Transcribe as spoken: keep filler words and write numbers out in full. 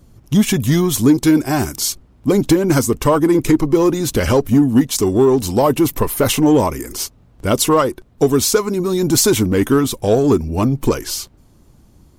You should use LinkedIn Ads. LinkedIn has the targeting capabilities to help you reach the world's largest professional audience. That's right, over seventy million decision makers all in one place.